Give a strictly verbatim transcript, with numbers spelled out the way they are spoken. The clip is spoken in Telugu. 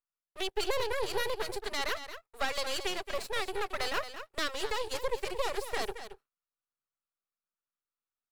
మీ పిల్లలను ఇలానే పెంచుతున్నారా? వాళ్ళని ఏదైనా ప్రశ్న అడిగినప్పుడల్లా నా మీద ఎదురు తిరిగి అరుస్తారు.